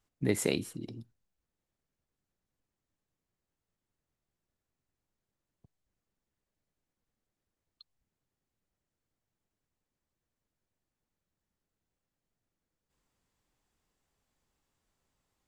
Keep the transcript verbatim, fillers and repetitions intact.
De seis, sí.